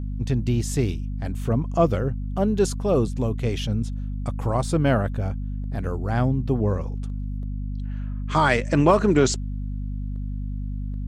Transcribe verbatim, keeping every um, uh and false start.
Washington, D C, and from other, undisclosed locations across America and around the world. Hi, and welcome to a